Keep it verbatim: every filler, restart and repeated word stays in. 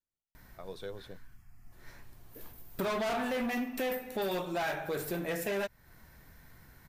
a José José? Probablemente por la cuestión, ese era